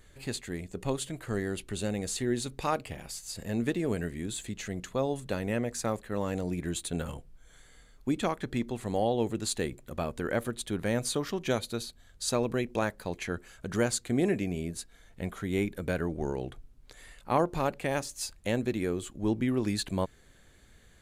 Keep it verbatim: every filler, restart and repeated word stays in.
History, the Post and Courier is presenting a series of podcasts and video interviews featuring twelve dynamic South Carolina leaders to know. We talk to people from all over the state about their efforts to advance social justice, celebrate Black culture, address community needs, and create a better world. Our podcasts and videos will be released monthly.